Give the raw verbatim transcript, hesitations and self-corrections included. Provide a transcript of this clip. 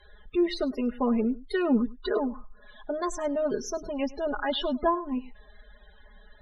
Do something for him. Do, do. Unless I know that something is done, I shall die.